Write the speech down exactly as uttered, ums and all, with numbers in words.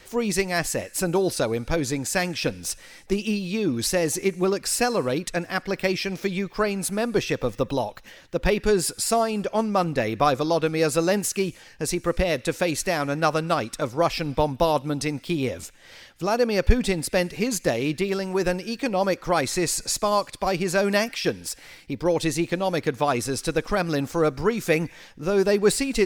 freezing assets and also imposing sanctions. The E U says it will accelerate an application for Ukraine's membership of the bloc. The papers signed on Monday by Volodymyr Zelensky as he prepared to face down another night of Russian bombardment in Kiev. Vladimir Putin spent his day dealing with an economic crisis sparked by his own actions. He brought his economic advisers to the Kremlin for a briefing, though they were seated